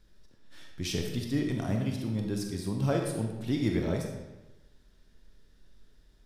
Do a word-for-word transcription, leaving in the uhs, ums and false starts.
Beschäftigte in Einrichtungen des Gesundheits- und Pflegebereichs